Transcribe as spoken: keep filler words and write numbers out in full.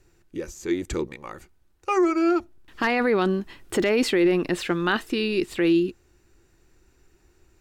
Yes, so you've told me, Marv. Hi, Rona. Hi, everyone. Today's reading is from Matthew three.